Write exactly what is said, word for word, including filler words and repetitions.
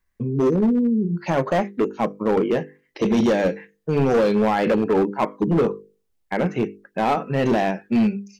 muốn khao khát được học rồi á thì bây giờ ngồi ngoài đồng ruộng học cũng được, à nói thiệt đó. Nên là ừ,